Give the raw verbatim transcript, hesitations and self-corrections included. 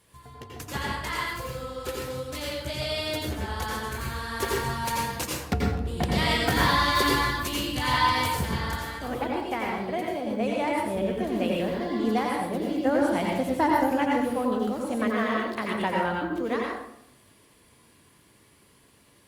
Hola, ¿qué tal? Redonderas, redonderos, bienvenidas, bienvenidos a este espacio radiofónico semanal dedicado a la cultura